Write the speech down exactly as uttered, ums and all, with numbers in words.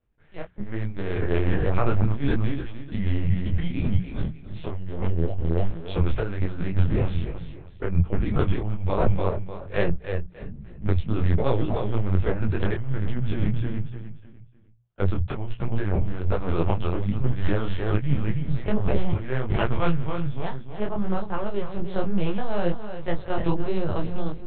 Ja, men øh, jeg har da en lille lille i, i bilen, som som er stadigvæk er ikke læs. Men problemet er jo bare, bare at, at, at man smider det bare ud, og man er færdig det hjemme med liv til liv til liv. Altså, det var sådan noget, der har været rundt, og det er jo rigtig, rigtig. Skal du være? Ja, det var en hold. Ja, så går man også afleveret som sådan maler, der skal dukke og sådan noget.